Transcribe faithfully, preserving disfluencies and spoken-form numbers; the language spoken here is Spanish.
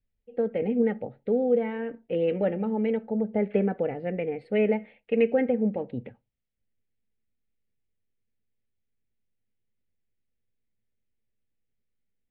¿Tenés una postura? Eh, bueno, más o menos cómo está el tema por allá en Venezuela, que me cuentes un poquito.